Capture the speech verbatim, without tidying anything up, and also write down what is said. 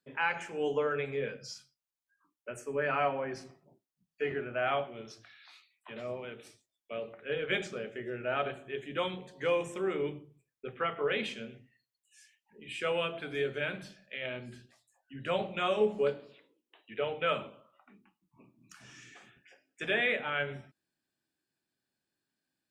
actual learning is. That's the way I always figured it out was, you know, if, well, eventually I figured it out. If, if you don't go through the preparation, you show up to the event and you don't know what you don't know. Today I'm